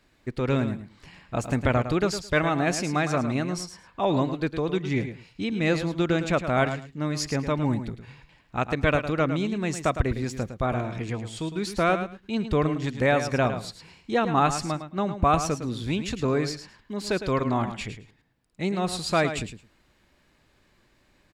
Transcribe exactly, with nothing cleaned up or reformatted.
Litorânea. As temperaturas permanecem mais amenas ao longo de todo o dia e mesmo durante a tarde não esquenta muito. A temperatura mínima está prevista para a região sul do estado em torno de dez graus e a máxima não passa dos vinte e dois no setor norte. Em nosso site